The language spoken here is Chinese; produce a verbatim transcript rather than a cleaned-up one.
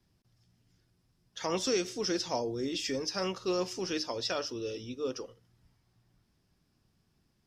长穗腹水草为玄参科腹水草下属的一个种。